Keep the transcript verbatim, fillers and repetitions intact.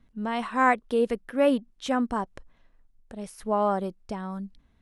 My heart gave a great jump up, but I swallowed it down